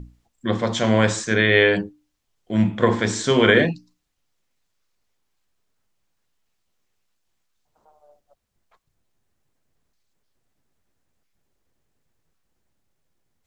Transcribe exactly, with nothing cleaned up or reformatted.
Lo facciamo essere un professore?